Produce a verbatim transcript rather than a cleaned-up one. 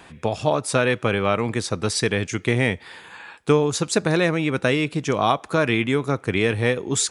बहुत सारे परिवारों के सदस्य रह चुके हैं। तो सबसे पहले हमें ये बताइए कि जो आपका रेडियो का करियर है उस